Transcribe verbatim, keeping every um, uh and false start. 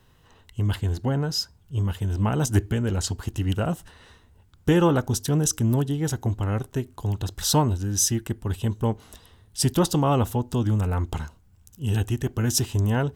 Imágenes buenas, imágenes malas, depende de la subjetividad, pero la cuestión es que no llegues a compararte con otras personas. Es decir, que por ejemplo, si tú has tomado la foto de una lámpara y a ti te parece genial